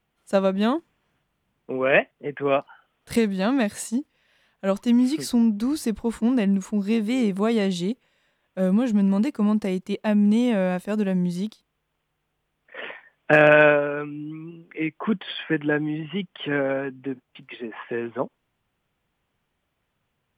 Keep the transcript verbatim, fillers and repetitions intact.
Ça va bien? Ouais, et toi? Très bien, merci. Alors tes musiques sont douces et profondes, elles nous font rêver et voyager. Euh, moi, je me demandais comment tu as été amené euh, à faire de la musique. Euh, écoute, je fais de la musique euh, depuis que j'ai seize ans.